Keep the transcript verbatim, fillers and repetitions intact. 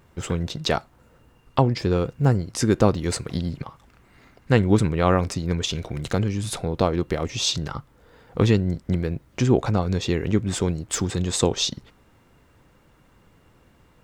就说你请假啊，我就觉得那你这个到底有什么意义嘛？那你为什么要让自己那么辛苦？你干脆就是从头到尾都不要去信啊！而且你你们就是我看到的那些人，又不是说你出生就受洗，